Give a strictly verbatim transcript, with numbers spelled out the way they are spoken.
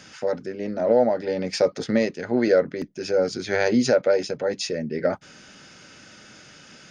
Stafford'i linna loomakliinik sattus meedia huviorbiiti seoses ühe isepäise patsiendiga.